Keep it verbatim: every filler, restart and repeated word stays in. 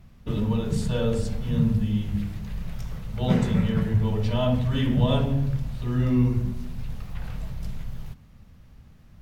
And what it says in the bulletin here, we go John three, one through